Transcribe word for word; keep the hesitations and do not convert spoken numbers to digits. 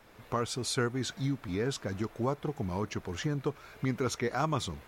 Parcel Service U P S cayó cuatro coma ocho por ciento, mientras que Amazon